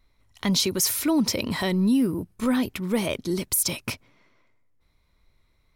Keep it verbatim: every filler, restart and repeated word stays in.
and she was flaunting her new bright red lipstick.